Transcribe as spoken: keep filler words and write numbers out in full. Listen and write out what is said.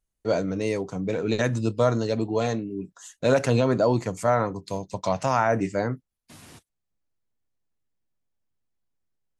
بقى المانيه، وكان بيلعب ولعب ضد بايرن جاب اجوان و... لا لا كان جامد قوي، كان فعلا أنا كنت توقعتها عادي فاهم.